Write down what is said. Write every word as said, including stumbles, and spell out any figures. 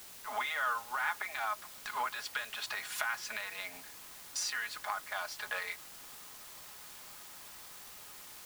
We are wrapping up what has been just a fascinating series of podcasts today.